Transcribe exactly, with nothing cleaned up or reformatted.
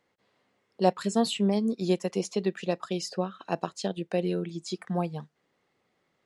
La présence humaine y est attestée depuis la préhistoire à partir du Paléolithique moyen.